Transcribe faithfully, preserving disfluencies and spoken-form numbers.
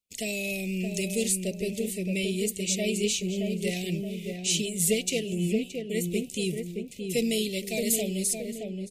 ca de vârstă pentru femei este șaizeci și unu de ani și zece luni, respectiv femeile care s-au născut